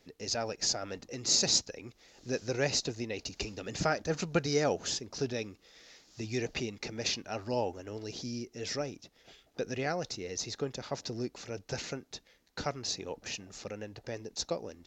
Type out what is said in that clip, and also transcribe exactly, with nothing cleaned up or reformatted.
is Alex Salmond insisting that the rest of the United Kingdom, in fact everybody else, including the European Commission, are wrong and only he is right. But the reality is he's going to have to look for a different currency option for an independent Scotland.